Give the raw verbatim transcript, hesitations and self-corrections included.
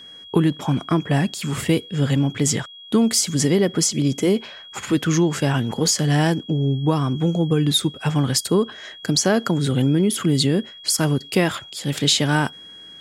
au lieu de prendre un plat qui vous fait vraiment plaisir. Donc si vous avez la possibilité, vous pouvez toujours faire une grosse salade ou boire un bon gros bol de soupe avant le resto. Comme ça, quand vous aurez le menu sous les yeux, ce sera votre cœur qui réfléchira